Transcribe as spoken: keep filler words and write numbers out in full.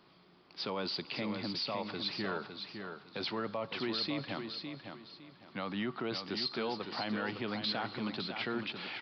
So as the King so himself, the king is, himself here, is here, as we're about to receive him, you know, the Eucharist you know, the is still the, primary, still the healing, primary sacrament, healing of the Church.